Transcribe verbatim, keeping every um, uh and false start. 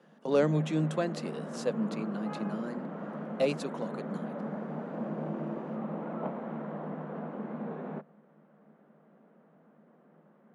Palermo, June twentieth, seventeen ninety-nine, eight o'clock at night.